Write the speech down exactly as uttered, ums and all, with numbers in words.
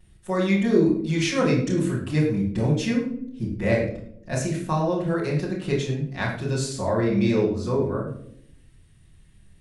For you do, you surely do forgive me, don't you?" he begged, as he followed her into the kitchen after the sorry meal was over.